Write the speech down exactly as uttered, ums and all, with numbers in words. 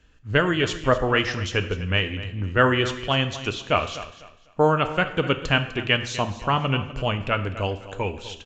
Various preparations had been made, and various plans discussed, for an effective attempt against some prominent point on the Gulf coast.